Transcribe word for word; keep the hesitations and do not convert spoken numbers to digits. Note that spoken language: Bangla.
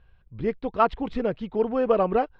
ব্রেক তো কাজ করছে না। কি করবো এবার আমরা?